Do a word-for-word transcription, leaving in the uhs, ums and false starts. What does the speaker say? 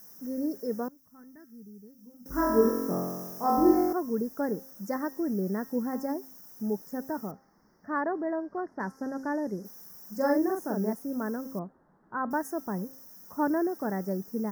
ଗିରି ଏବଂ ଖଣ୍ଡଗିରିରେ ଗୁମ୍ଫା ଗୁଡ଼ିକ ଅଭିଲେଖ ଗୁଡ଼ିକରେ ଯାହାକୁ ଲେନା କୁହାଯାଏ, ମୁଖ୍ୟତଃ ଖାରବେଳଙ୍କ ଶାସନ କାଳରେ ଜୈନ ସନ୍ନ୍ୟାସୀମାନଙ୍କ ଆବାସ ପାଇଁ ଖନନ କରାଯାଇଥିଲା।